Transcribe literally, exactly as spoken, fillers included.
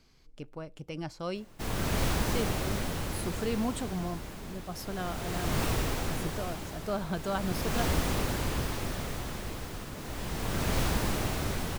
que, puede, que tengas hoy? Sí, sufrí mucho como le pasó a, la, a, la, a, todas, a, todas, a todas nosotras.